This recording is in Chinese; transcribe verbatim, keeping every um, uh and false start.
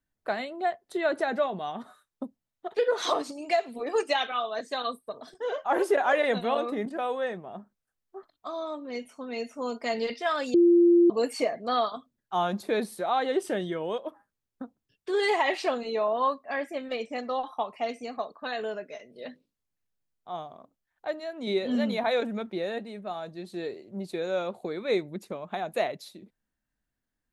感觉应该这要驾照吗？这个好像应该不用驾照吧，笑死了。而且而且也不用停车位嘛。哦，没错没错，感觉这样也好多钱呢。啊，确实啊，也省油。对，还省油，而且每天都好开心、好快乐的感觉。啊，哎，那你那你还嗯，有什么别的地方，就是你觉得回味无穷，还想再去？